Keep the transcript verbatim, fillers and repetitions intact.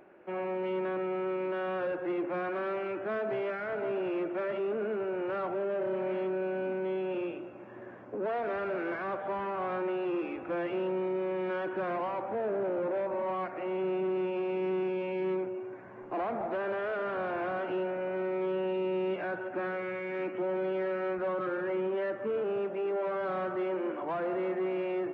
من الناس فمن تبعني فإنه مني ومن عصاني فإنك غفور رحيم. ربنا إني أسكنت من ذريتي بواد غير ذي